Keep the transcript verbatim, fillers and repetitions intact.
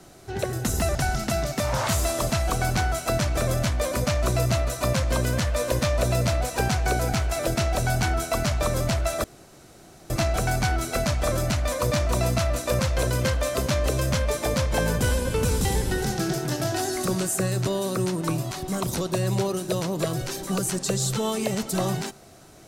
مثل بارونی من خود مردابم واسه چشمای تو